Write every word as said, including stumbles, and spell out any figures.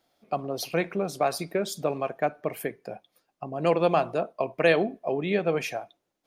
amb les regles bàsiques del mercat perfecte: a menor demanda, el preu hauria de baixar.